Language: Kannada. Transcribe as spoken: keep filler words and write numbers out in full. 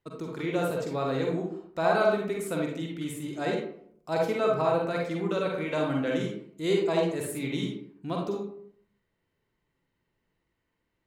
ಮತ್ತು ಕ್ರೀಡಾ ಸಚಿವಾಲಯವು ಪ್ಯಾರಾಲಿಂಪಿಕ್ಸ್ ಸಮಿತಿ ಪಿಸಿಐ, ಅಖಿಲ ಭಾರತ ಕಿವುಡರ ಕ್ರೀಡಾ ಮಂಡಳಿ ಎಐಎಸ್ಸಿಡಿ ಮತ್ತು